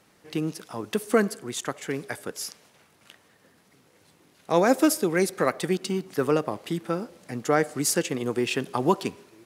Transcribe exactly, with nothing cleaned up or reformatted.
our different restructuring efforts. Our efforts to raise productivity, develop our people, and drive research and innovation are working.